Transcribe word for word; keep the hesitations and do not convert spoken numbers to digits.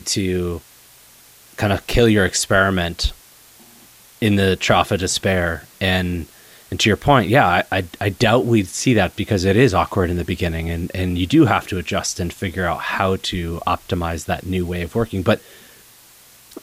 to kind of kill your experiment in the trough of despair. And and to your point, yeah, I, I I doubt we'd see that, because it is awkward in the beginning, and and you do have to adjust and figure out how to optimize that new way of working. But